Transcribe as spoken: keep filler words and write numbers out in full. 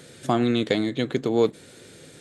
farming नहीं कहेंगे क्योंकि तो वो